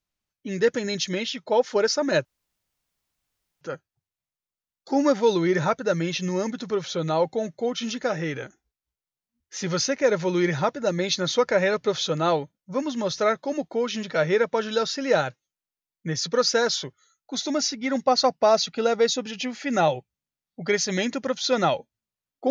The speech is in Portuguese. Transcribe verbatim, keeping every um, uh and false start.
independentemente de qual for essa meta. Como evoluir rapidamente no âmbito profissional com o coaching de carreira? Se você quer evoluir rapidamente na sua carreira profissional, vamos mostrar como o coaching de carreira pode lhe auxiliar. Nesse processo, costuma seguir um passo a passo que leva a esse objetivo final, o crescimento profissional.